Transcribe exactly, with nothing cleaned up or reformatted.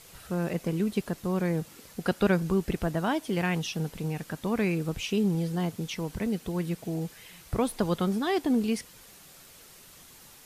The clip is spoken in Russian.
это люди, которые, у которых был преподаватель раньше, например, который вообще не знает ничего про методику, просто вот он знает английский